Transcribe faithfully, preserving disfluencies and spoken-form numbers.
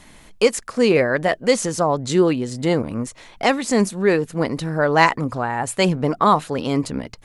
It's clear that this is all Julia's doings. Ever since Ruth went into her Latin class, they have been awfully intimate.